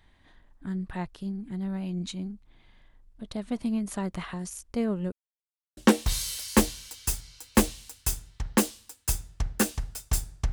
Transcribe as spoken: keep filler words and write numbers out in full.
unpacking and arranging, but everything inside the house still looked